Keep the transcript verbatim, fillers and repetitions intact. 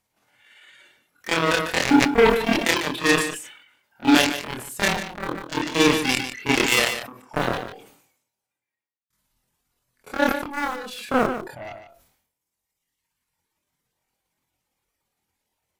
Collecting forty images makes a simple and easy P D F of whole. Click the shortcut.